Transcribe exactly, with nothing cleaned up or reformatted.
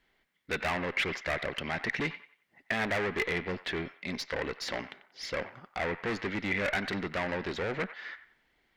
the download should start automatically, and I will be able to install it soon. So I will pause the video here until the download is over,